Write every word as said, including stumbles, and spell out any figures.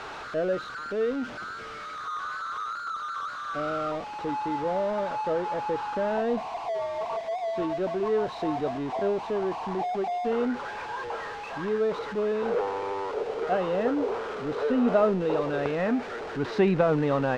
L S P, uh, T T Y, sorry, F S K, C W, a C W filter which can be switched in, U S B, A M, receive only on A M, receive only on A M.